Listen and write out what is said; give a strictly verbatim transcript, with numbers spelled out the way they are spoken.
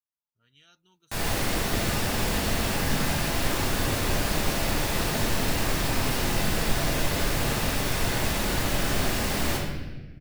А ни одно государство...